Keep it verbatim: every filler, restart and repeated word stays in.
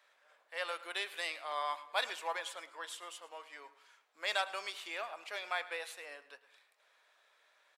Hello, good evening. Uh, my name is Robinson Grasso. Some of you may not know me here. I'm trying my best and